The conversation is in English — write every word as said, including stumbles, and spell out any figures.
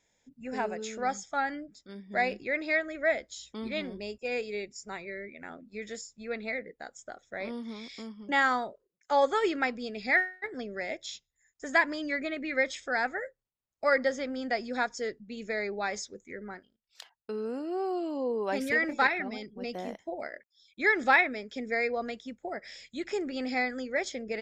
You have Ooh. a trust fund, mm-hmm. right? You're inherently rich. Mm-hmm. You didn't make it. You did, it's not your, you know, you're just, you inherited that stuff, right? Mm-hmm, mm-hmm. Now, although you might be inherently rich, does that mean you're going to be rich forever? Or does it mean that you have to be very wise with your money? Ooh, I and see your environment make it. you poor. Your environment can very well make you poor. You can be inherently rich and get